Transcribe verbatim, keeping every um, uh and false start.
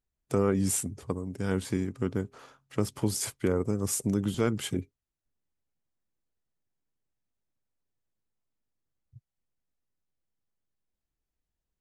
daha iyisin falan diye her şeyi böyle biraz pozitif bir yerden aslında güzel bir şey.